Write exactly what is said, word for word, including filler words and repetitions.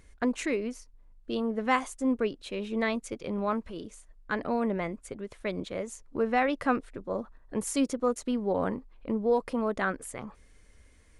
and trews, being the vest and breeches united in one piece and ornamented with fringes, were very comfortable and suitable to be worn in walking or dancing.